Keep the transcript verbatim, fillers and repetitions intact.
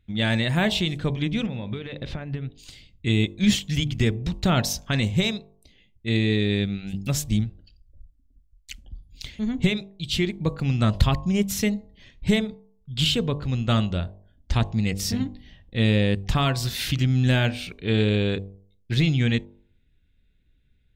Yani her şeyini kabul ediyorum ama böyle efendim e, üst ligde bu tarz hani hem e, nasıl diyeyim hı hı. hem içerik bakımından tatmin etsin hem gişe bakımından da tatmin etsin e, tarzı filmlerin yönet